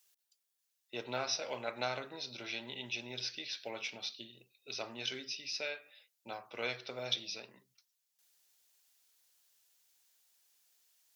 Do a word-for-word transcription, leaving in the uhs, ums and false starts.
Jedná se o nadnárodní sdružení inženýrských společností zaměřující se na projektové řízení.